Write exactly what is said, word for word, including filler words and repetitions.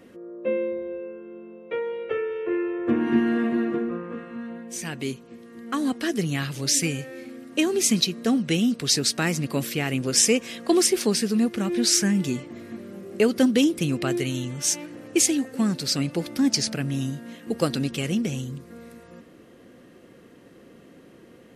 Sabe, ao apadrinhar você, eu me senti tão bem por seus pais me confiarem em você como se fosse do meu próprio sangue. Eu também tenho padrinhos e sei o quanto são importantes para mim, o quanto me querem bem.